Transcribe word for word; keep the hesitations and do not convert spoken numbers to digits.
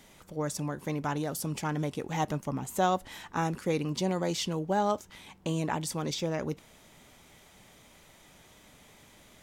for some work for anybody else. So I'm trying to make it happen for myself. I'm creating generational wealth, and I just want to share that with you.